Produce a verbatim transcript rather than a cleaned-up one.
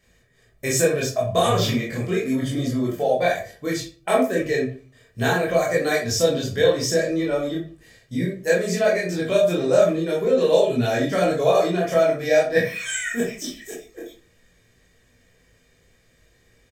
instead of just abolishing it completely, which means we would fall back. Which I'm thinking, nine o'clock at night, the sun just barely setting, you know, you you that means you're not getting to the club till eleven. You know, we're a little older now. You're trying to go out. You're not trying to be out there.